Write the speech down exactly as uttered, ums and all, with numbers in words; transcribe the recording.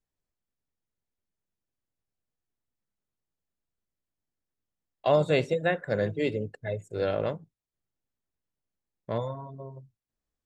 哦，所以现在可能就已经开始了咯。哦，